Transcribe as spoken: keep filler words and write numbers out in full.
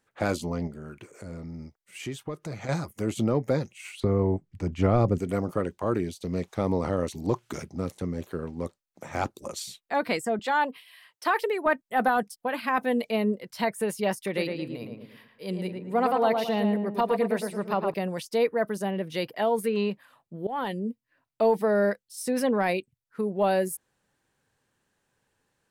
has lingered, and she's what they have. There's no bench. So the job of the Democratic Party is to make Kamala Harris look good, not to make her look hapless. Okay, so John, talk to me what about what happened in Texas yesterday evening. In the runoff election, Republican versus Republican, where State Representative Jake Ellzey won over Susan Wright, who was